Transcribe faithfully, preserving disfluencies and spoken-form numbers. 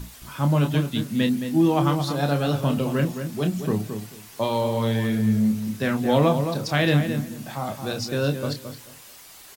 hamrende dygtig, men udover ham, så er der været Hunter Renfrow og øh, Darren Waller, der tight end, har været skadet, og